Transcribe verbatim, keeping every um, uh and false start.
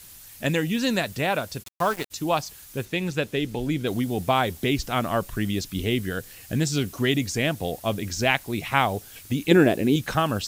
And they're using that data to target to us the things that they believe that we will buy based on our previous behavior. And this is a great example of exactly how the internet and e-commerce